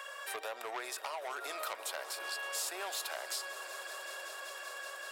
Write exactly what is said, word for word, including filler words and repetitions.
for them to raise our income taxes, sales tax,